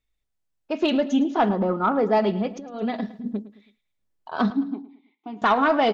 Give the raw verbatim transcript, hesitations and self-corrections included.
Cái phim nó chín phần là đều nói về gia đình hết trơn á. Ờ, phần sáu nói về